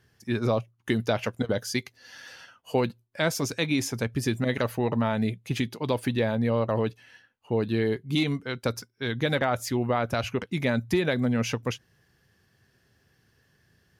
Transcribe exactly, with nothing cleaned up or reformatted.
ez a könyvtár csak növekszik, hogy ezt az egészet egy picit megreformálni, kicsit odafigyelni arra, hogy, hogy game, tehát generációváltáskor igen, tényleg nagyon sok most